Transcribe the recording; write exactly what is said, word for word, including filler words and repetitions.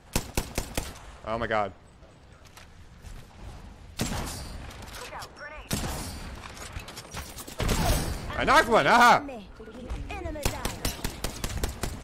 Oh my god. I knocked one! Aha!